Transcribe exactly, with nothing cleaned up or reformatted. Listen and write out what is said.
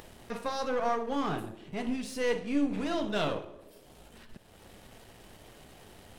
the Father are one, and who said, you will know.